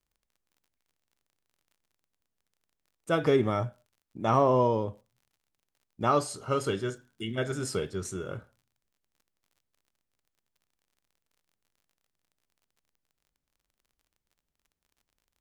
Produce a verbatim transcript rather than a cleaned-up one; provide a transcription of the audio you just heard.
这样可以吗？然后然后水喝水就是应该就是水就是了。